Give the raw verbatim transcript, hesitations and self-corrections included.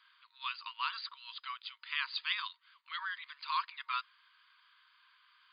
was a lot of schools go to pass-fail. We weren't even talking about